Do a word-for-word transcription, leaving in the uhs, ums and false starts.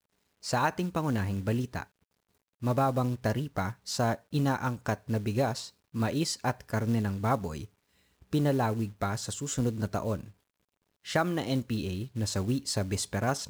Sa ating pangunahing balita, mababang taripa sa inaangkat na bigas, mais at karne ng baboy, pinalawig pa sa susunod na taon. Siyam na N P A nasawi sa bisperas